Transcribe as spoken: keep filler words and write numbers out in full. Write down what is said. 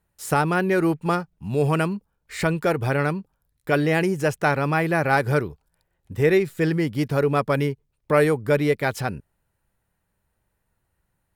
सामान्य रूपमा, मोहनम, शङ्करभरणम्, कल्याणी जस्ता रमाइला रागहरू धेरै फिल्मी गीतहरूमा पनि प्रयोग गरिएका छन्।